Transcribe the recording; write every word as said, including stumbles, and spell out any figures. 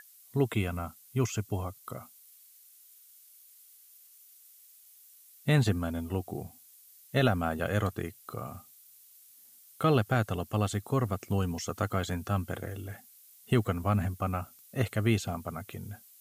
Lukijana Jussi Puhakkaa. Ensimmäinen luku. Elämää ja erotiikkaa. Kalle Päätalo palasi korvat luimussa takaisin Tampereelle, hiukan vanhempana, ehkä viisaampanakin,